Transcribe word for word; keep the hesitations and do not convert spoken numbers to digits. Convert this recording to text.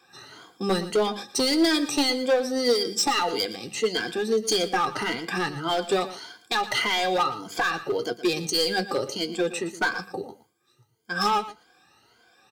我们就其实那天就是下午也没去哪，就是街道看一看，然后就要开往法国的边界，因为隔天就去法国。然后